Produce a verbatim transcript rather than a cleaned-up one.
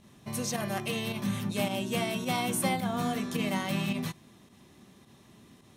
じゃないイェイイェイイェイセロリ嫌い